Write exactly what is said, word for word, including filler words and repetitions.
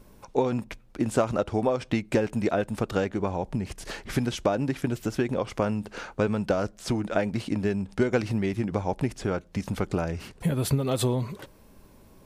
Und in Sachen Atomausstieg gelten die alten Verträge überhaupt nichts. Ich finde es spannend, ich finde es deswegen auch spannend, weil man dazu eigentlich in den bürgerlichen Medien überhaupt nichts hört, diesen Vergleich. Ja, das sind dann also